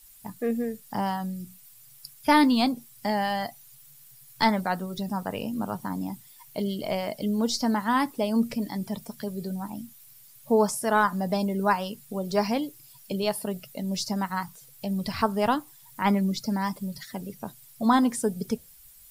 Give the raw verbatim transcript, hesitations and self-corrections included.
ثانيا آه أنا بعد وجهة نظري مرة ثانية المجتمعات لا يمكن أن ترتقي بدون وعي. هو الصراع ما بين الوعي والجهل اللي يفرق المجتمعات المتحضرة عن المجتمعات المتخلفة. وما نقصد بتك